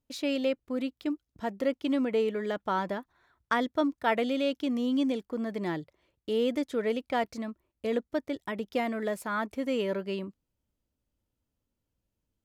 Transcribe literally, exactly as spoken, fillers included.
ഒഡീഷയിലെ പുരിക്കും ഭദ്രക്കിനുമിടയിലുള്ള പാത അല്പം കടലിലേക്ക് നീങ്ങിനിൽക്കുന്നതിനാൽ ഏത് ചുഴലിക്കാറ്റിനും എളുപ്പത്തിൽ അടിക്കാനുള്ള സാധ്യതയേറുകയും